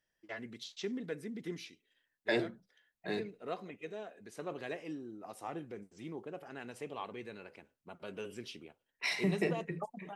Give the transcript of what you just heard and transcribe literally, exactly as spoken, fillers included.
يعني بتشم البنزين بتمشي. حلو. تمام. حلو. لكن رغم كده بسبب غلاء الاسعار البنزين وكده، فانا انا سايب العربيه دي انا راكنها ما بنزلش بيها. الناس بقى بتاخد بقى